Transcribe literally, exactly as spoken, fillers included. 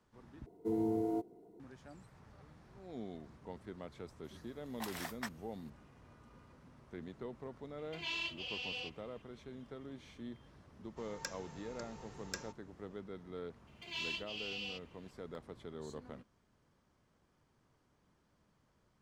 Vorbit Mureșan? Nu confirm această știre, în mod evident vom trimite o propunere după consultarea președintelui și după audierea în conformitate cu prevederile legale în Comisia de Afaceri Europene.